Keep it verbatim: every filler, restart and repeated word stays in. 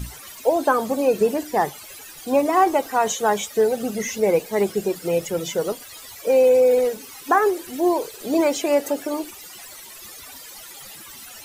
Oradan buraya gelirken nelerle karşılaştığını bir düşünerek hareket etmeye çalışalım. Ee, ben bu yine şeye takılmış